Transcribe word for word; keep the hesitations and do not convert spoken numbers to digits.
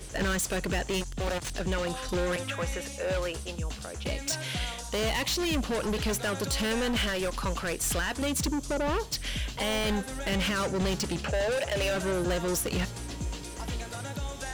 and I spoke about the importance of knowing flooring choices early in your project. They're actually important because they'll determine how your concrete slab needs to be put out and, and how it will need to be poured and the overall levels that you have